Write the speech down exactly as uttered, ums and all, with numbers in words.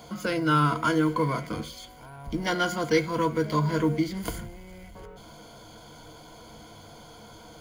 na aniołkowatość. Inna nazwa tej choroby to cherubizm.